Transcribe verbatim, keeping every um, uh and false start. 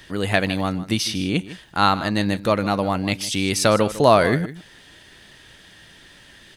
really have anyone this year, um, and then they've got another one next year, so it'll flow.